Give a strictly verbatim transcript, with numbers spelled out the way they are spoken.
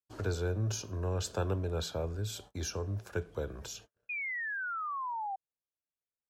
presents no estan amenaçades i són freqüents.